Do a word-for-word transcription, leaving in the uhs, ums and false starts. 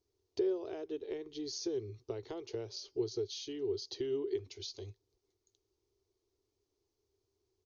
Dale added Angie's sin, by contrast, was that she was too interesting.